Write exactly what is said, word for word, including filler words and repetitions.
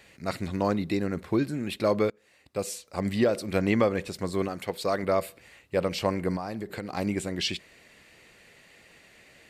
nach, nach neuen Ideen und Impulsen. Und ich glaube, das haben wir als Unternehmer, wenn ich das mal so in einem Topf sagen darf, ja dann schon gemein. Wir können einiges an Geschichten